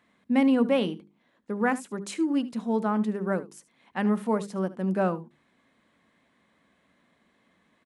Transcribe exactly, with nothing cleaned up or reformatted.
Many obeyed. The rest were too weak to hold on to the ropes, and were forced to let them go.